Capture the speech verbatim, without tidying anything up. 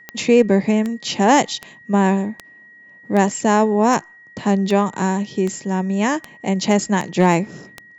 Tree-Ibrahim Church, Madrasah Wak Tanjong Al Islamiah and Chestnut Drive